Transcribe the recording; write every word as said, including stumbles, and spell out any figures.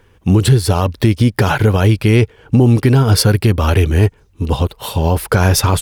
مجھے ضابطے کی کارروائی کے ممکنہ اثر کے بارے میں بہت خوف کا احساس